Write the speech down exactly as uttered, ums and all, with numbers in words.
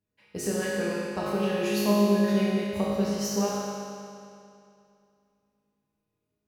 Et c'est vrai que parfois j'avais juste envie de me créer mes propres histoires.